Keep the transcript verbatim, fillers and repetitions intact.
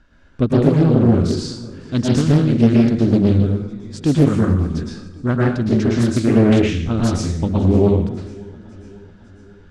But the veil rose, and slowly began to the window, stood for a moment, wrapped in the transfiguration passing on the world.